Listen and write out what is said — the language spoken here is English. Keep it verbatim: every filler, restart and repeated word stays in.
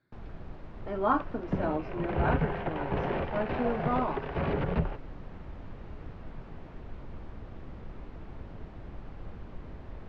They lock themselves in their laboratories and try to evolve.